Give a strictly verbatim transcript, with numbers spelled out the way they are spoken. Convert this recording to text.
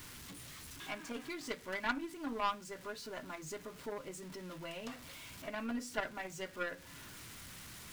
And take your zipper, and I'm using a long zipper so that my zipper pull isn't in the way. And I'm going to start my zipper